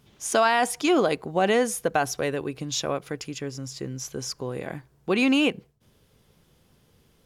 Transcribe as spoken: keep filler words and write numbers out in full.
So I ask you, like, what is the best way that we can show up for teachers and students this school year? What do you need?